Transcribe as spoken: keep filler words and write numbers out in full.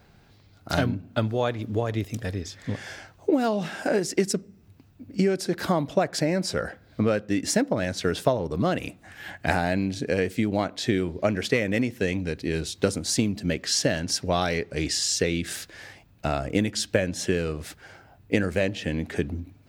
Um, and, and why do you, why do you think that is? Well, it's, it's a you know it's a complex answer, but the simple answer is follow the money. And uh, if you want to understand anything that is doesn't seem to make sense, why a safe, uh, inexpensive intervention could